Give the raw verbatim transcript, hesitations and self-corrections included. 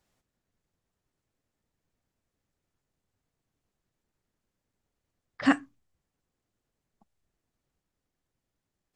Ca-